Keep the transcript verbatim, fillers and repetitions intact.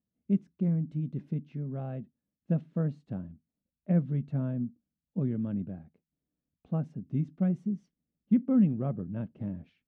It's guaranteed to fit your ride the first time, every time, or your money back. Plus, at these prices, you're burning rubber, not cash.